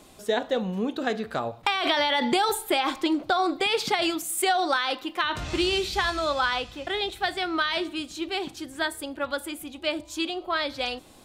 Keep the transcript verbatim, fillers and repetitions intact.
certo é muito radical. É, galera, deu certo, então deixa aí o seu like, capricha no like, pra gente fazer mais vídeos divertidos assim, pra vocês se divertirem com a gente.